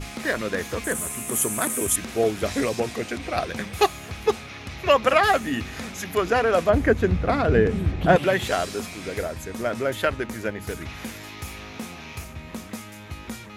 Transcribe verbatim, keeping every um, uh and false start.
E hanno detto, beh, ma tutto sommato si può usare la banca centrale. Ma bravi! Si può usare la banca centrale. Eh, Blanchard, scusa, grazie. Blanchard e Pisani Ferry.